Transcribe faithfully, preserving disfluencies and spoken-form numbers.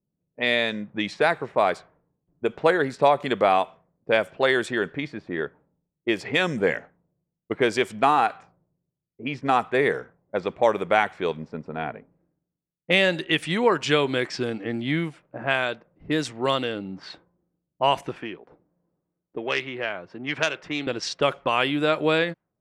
and the sacrifice, the player he's talking about, to have players here and pieces here, is him there. Because if not, he's not there as a part of the backfield in Cincinnati. And if you are Joe Mixon and you've had his run-ins off the field the way he has, and you've had a team that has stuck by you that way,